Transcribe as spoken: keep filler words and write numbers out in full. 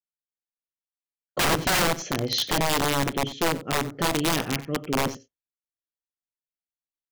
Konfiantza eskaineroan duzu aurkaria harrotu ez.